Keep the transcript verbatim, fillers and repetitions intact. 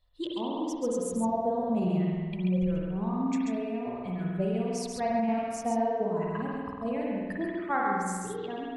He always was a small-built man, and with her long trail and her veil spreading out so, why, I declare you couldn't hardly see him.